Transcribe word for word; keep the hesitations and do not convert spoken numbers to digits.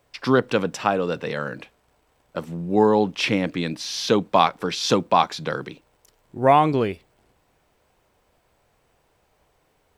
stripped of a title that they earned of world champion soapbox for soapbox derby. Wrongly.